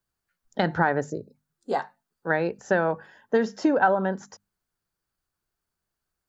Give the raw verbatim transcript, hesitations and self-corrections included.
and privacy. Yeah. Right. So there's two elements to